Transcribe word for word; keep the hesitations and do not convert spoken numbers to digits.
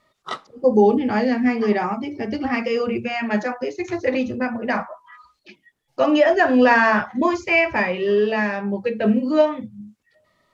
Câu bốn thì nói rằng hai người đó tức là, tức là hai cây olive mà trong cái sách series chúng ta mới đọc. Có nghĩa rằng là Môi-se phải là một cái tấm gương